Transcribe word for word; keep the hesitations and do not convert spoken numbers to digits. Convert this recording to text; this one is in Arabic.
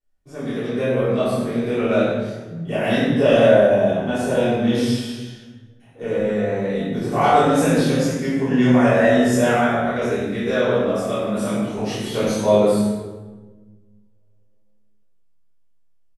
لازم ملياردير ولا ناقص ملياردير ولا لا؟ يعني انت مثلا مش آه، بتتعرض مثلا للشمس كتير كل يوم على الاقل ساعة او حاجة زي كده، ولا اصلا مثلا ما بتخرجش في الشمس خالص؟